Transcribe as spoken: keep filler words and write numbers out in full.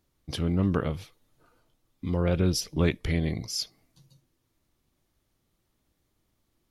into a number of Moretta's late paintings.